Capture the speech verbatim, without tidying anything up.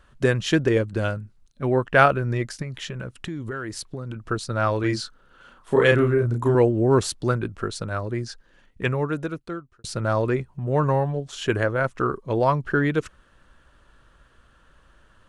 Then should they have done. It worked out in the extinction of two very splendid personalities, for Edward and the girl were splendid personalities, in order that a third personality, more normal, should have, after a long period of